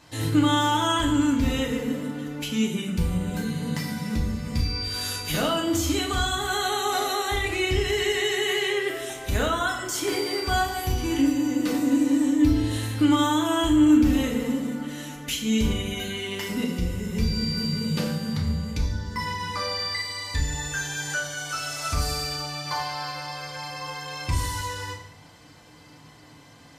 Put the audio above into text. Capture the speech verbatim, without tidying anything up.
마음에 피네 변치 말기를 변치 말기를 마음에 피네